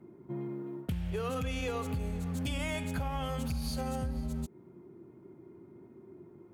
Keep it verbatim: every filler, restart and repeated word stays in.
You'll be okay. Here comes the sun.